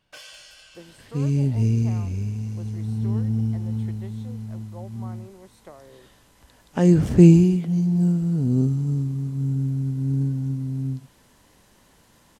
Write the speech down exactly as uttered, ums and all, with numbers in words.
The historical old town was restored and the tradition of gold mining was started. Are you feeling good?